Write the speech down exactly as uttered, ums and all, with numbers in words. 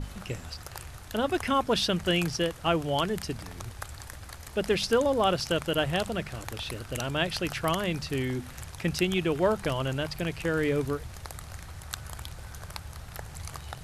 podcast. And I've accomplished some things that I wanted to do, but there's still a lot of stuff that I haven't accomplished yet that I'm actually trying to continue to work on, and that's going to carry over